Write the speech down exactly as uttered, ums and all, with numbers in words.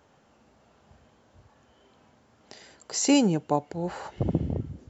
ксения попов